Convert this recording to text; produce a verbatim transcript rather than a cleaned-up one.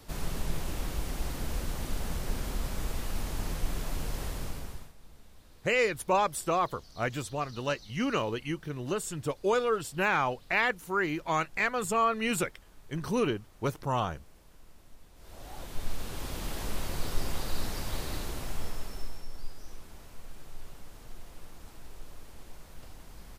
Hey, it's Bob Stauffer. I just wanted to let you know that you can listen to Oilers Now ad-free on Amazon Music, included with Prime.